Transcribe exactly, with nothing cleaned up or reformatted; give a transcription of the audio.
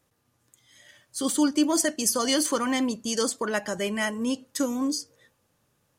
Sus últimos episodios fueron emitidos por la cadena Nicktoons.